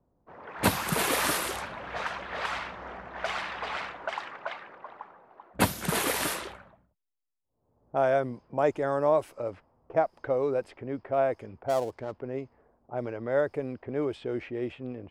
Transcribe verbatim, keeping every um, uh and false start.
Hi, I'm Mike Aronoff of CAPCO, that's Canoe, Kayak, and Paddle Company. I'm an American Canoe Association